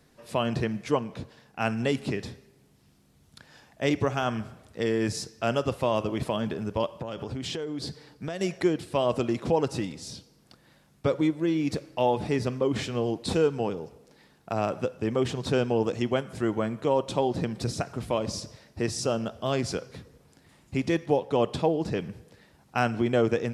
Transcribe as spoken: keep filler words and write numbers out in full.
find him drunk and naked. Abraham is another father we find in the Bible who shows many good fatherly qualities, but we read of his emotional turmoil, uh, the, the emotional turmoil that he went through when God told him to sacrifice his son Isaac. He did what God told him, and we know that in